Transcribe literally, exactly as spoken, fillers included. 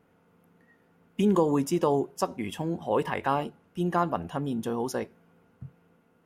邊個會知道鰂魚涌海堤街邊間雲吞麵最好食